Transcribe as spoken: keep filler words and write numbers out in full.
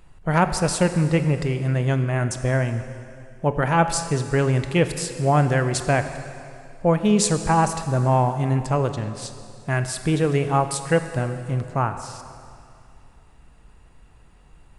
Perhaps a certain dignity in the young man's bearing, or perhaps his brilliant gifts won their respect, for he surpassed them all in intelligence and speedily outstripped them in class.